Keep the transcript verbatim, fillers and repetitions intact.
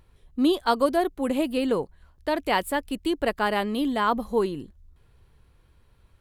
मी अगोदर पुढे गेलो तर त्याचा किती प्रकारांनी लाभ होईल.